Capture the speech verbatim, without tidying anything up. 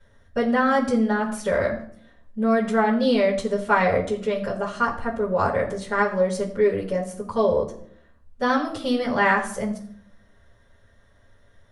But Na did not stir, nor draw near to the fire to drink of the hot pepper water the travelers had brewed against the cold. Thumb came at last and